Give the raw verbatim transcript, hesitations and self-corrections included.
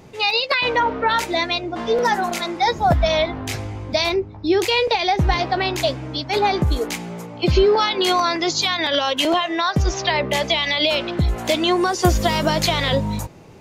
any kind of problem in booking a room in this hotel, then you can tell us by commenting. We will help you. If you are new on this channel or you have not subscribed our channel yet, then you must subscribe our channel